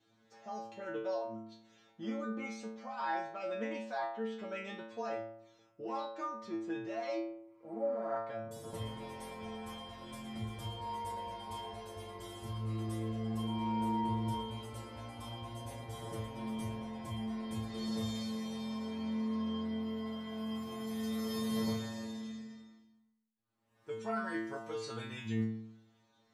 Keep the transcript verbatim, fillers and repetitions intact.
healthcare developments, you would be surprised by the many factors coming into play. Welcome to Today Rockin'. The primary purpose of an aging